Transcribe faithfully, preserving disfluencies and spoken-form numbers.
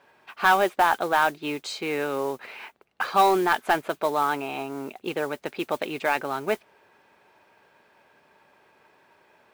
How has that allowed you to hone that sense of belonging, either with the people that you drag along with